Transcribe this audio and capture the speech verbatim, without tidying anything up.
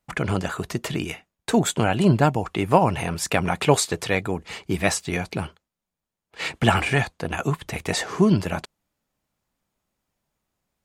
artonhundrasjuttiotre togs några lindar bort i Varnhems gamla klosterträdgård i Västergötland. Bland rötterna upptäcktes hundrat